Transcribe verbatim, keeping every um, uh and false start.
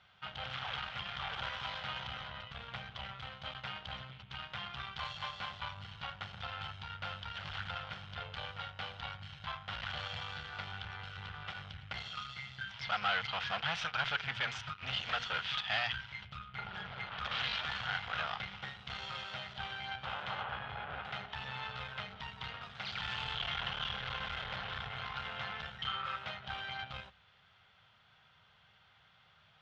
Zweimal getroffen. Warum heißt denn Dreifachklick, wenn es nicht immer trifft? Hä? Ah, whatever.